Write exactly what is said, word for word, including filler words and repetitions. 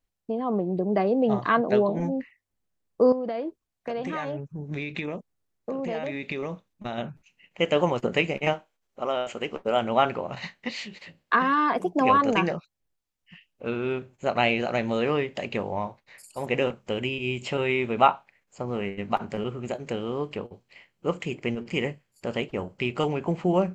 Thế nào mình đứng đấy mình Ờ, ăn tớ cũng uống. Ừ đấy, cái đấy thích hay. ăn bi bi kiu lắm, tớ Ừ thích đấy ăn đấy. bi bi kiu lắm. Mà thế tớ có một sở thích này nhá, đó là sở thích của tớ là nấu ăn của À, lại thích nấu kiểu tớ ăn thích à? nấu. Ừ, dạo này dạo này mới thôi, tại kiểu ờ, có một cái đợt tớ đi chơi với bạn, xong rồi bạn tớ hướng dẫn tớ kiểu ướp thịt với nướng thịt ấy, tớ thấy kiểu kỳ công với công phu ấy,